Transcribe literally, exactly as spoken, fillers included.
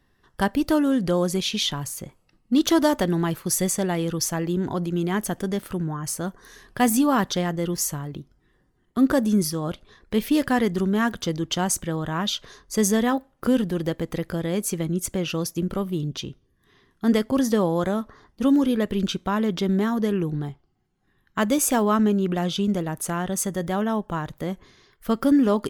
Capitolul douăzeci și șase. Niciodată nu mai fusese la Ierusalim o dimineață atât de frumoasă ca ziua aceea de Rusalii. Încă din zori, pe fiecare drumeag ce ducea spre oraș, se zăreau cârduri de petrecăreți veniți pe jos din provincii. În decurs de o oră, drumurile principale gemeau de lume. Adesea oamenii blajini de la țară se dădeau la o parte, făcând loc